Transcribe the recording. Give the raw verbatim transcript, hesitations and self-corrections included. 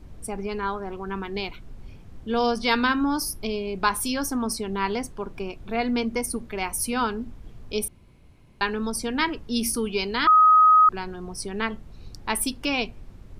ser llenado de alguna manera. Los llamamos eh, vacíos emocionales porque realmente su creación es plano emocional y su llenado es plano emocional. Así que